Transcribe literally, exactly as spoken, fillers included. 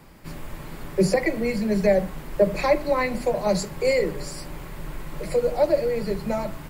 The second reason is that the pipeline for us is, for the other areas it's not